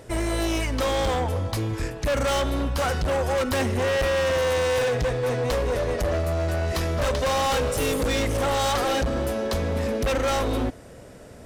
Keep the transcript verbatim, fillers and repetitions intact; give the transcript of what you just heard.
Karam ka doon he Naban si Witan Karam